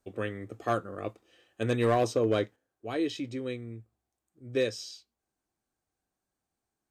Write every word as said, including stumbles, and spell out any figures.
will bring the partner up. And then you're also like, why is she doing this